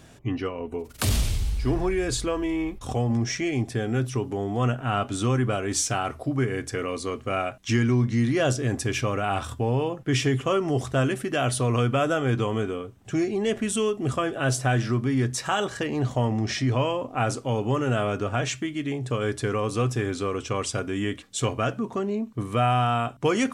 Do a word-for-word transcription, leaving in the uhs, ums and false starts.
اینجا آورد. جمهوری اسلامی خاموشی اینترنت رو به عنوان ابزاری برای سرکوب اعتراضات و جلوگیری از انتشار اخبار به شکل‌های مختلفی در سالهای بعدم ادامه داد. توی این اپیزود می‌خوایم از تجربه تلخ این خاموشی‌ها از آبان نود و هشت بگیریم تا اعتراضات هزار و چهارصد و یک صحبت بکنیم و با یک